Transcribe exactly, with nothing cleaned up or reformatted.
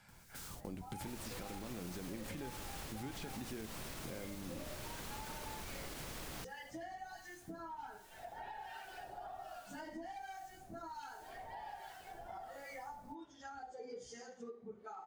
und befindet sich gerade im Wandel. Sie haben eben viele wirtschaftliche ähm,